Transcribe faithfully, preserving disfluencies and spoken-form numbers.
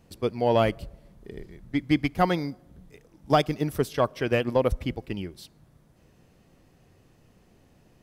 but more like uh, be, be becoming like an infrastructure that a lot of people can use.